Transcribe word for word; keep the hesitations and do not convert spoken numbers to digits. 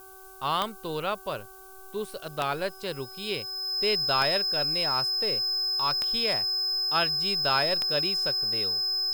आमतौरा पर, तुस अदालत च रुकियै ते दायर करने आस्तै आखियै अर्जी दायर करी सकदे ओ।